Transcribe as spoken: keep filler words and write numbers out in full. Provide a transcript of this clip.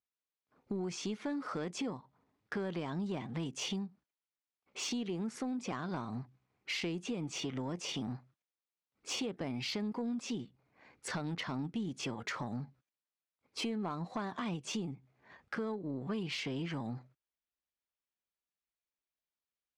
五席分合旧，歌两眼未清。西陵松甲冷，谁见起罗情？妾本身功绩，曾成避九重。君王欢爱尽，歌舞为谁容？